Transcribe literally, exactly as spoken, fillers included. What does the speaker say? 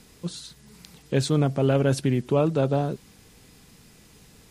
es una palabra espiritual dada